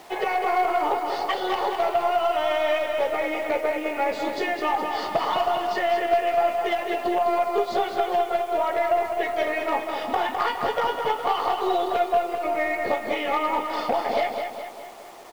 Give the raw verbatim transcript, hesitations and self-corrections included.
अल्लाह कदई कदई मैं सोचेगा बहादुर शेर मेरे वास्ते अज दुआ तुसा चलो मैं तुम्हारे वास्ते करेगा मैं अख दस बहादुर दे मन वेख गया और